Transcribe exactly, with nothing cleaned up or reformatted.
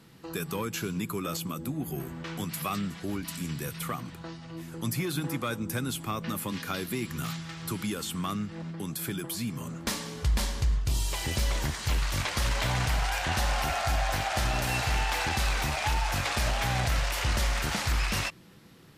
Der Deutsche Nicolás Maduro und wann holt ihn der Trump? Und hier sind die beiden Tennispartner von Kai Wegner, Tobias Mann und Philipp Simon.